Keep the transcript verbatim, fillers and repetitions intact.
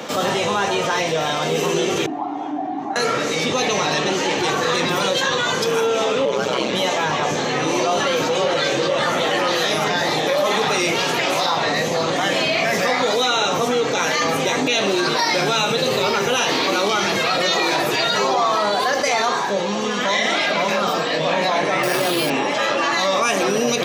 ปกติเขามากินไส้เดียววันนี้เขาไม่กินคิดว่าจังหวะอะไรเป็นเปลี่ยนเกมแล้วเราชนะปกติมีอาการครับเราเตะเขาเลยเขาไม่ได้แต่เขายุบไปเองเขาบอกว่าเขามีโอกาสอยากแก้มือแต่ว่าไม่ต้องต่อหนักก็ได้เราว่าแล้วแต่ครับผม